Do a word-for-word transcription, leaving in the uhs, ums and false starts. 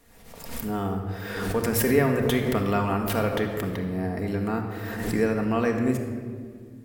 ஒருத்தன் சரியாக வந்து ட்ரீட் பண்ணல, அவனை அன்ஃபேராக ட்ரீட் பண்ணுறீங்க, இல்லைன்னா இதில் நம்மளால் எதுவுமே